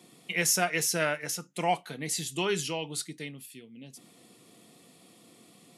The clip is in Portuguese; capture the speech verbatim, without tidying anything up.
essa, essa, essa troca nesses dois jogos que tem no filme, né?